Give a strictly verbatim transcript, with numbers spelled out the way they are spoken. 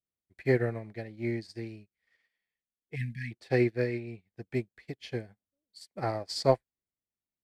computer, and I'm gonna use the N B T V, the big picture s uh, soft